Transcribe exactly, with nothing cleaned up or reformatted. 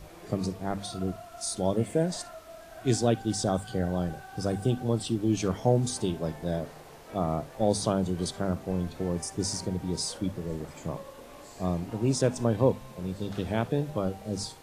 becomes an absolute slaughterfest, is likely South Carolina. Because I think once you lose your home state like that, uh, all signs are just kind of pointing towards this is going to be a sweep away with Trump. Um, at least that's my hope. Anything could happen, but as